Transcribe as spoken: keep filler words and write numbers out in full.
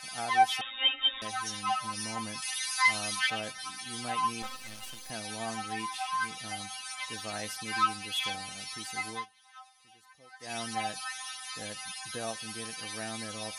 obviously here in, in a moment, uh, but you might need uh, some kind of long reach um, device, maybe even just a, a piece of wood to just poke down that that belt and get it around that altar.